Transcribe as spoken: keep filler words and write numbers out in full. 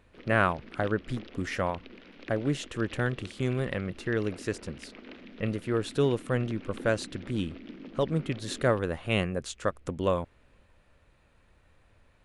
Now, I repeat, Bouchon, I wish to return to human and material existence, and if you are still the friend you profess to be, help me to discover the hand that struck the blow.